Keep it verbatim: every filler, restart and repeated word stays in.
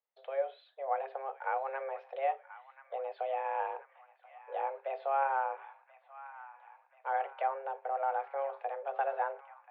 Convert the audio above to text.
estudios, igual hacemos, hago una maestría y en eso ya, ya empiezo a, a ver qué onda, pero la verdad es que me gustaría empezar desde antes.